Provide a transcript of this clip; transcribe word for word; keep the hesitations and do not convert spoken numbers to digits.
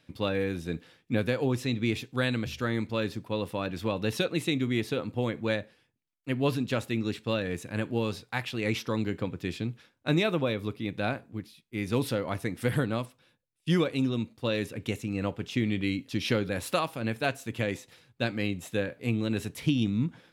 players. And, you know, there always seemed to be a random Australian players who qualified as well. There certainly seemed to be a certain point where it wasn't just English players and it was actually a stronger competition. And the other way of looking at that, which is also, I think, fair enough, fewer England players are getting an opportunity to show their stuff. And if that's the case, that means that England as a team